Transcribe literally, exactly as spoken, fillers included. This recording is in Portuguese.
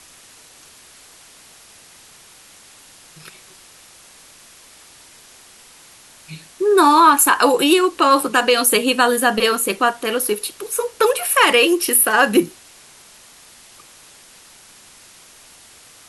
Nossa, o- e o povo da Beyoncé rivaliza a Beyoncé com a Taylor Swift, tipo, são tão diferentes, sabe?